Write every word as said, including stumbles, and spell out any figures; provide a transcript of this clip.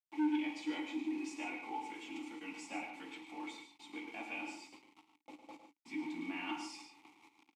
The x direction in the static coefficient for the static friction force with Fs is equal to mass